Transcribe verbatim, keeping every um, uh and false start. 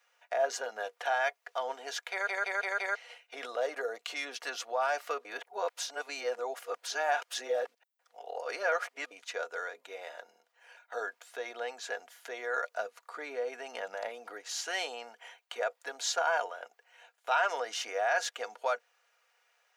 as an attack on his character. He later accused his wife of whoops yet lawyer each other again. Hurt feelings and fear of creating an angry scene kept him silent. Finally, she asked him what